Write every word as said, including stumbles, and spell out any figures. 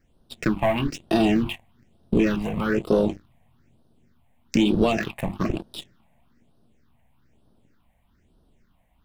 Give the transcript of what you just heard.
component, and we have the vertical B Y component.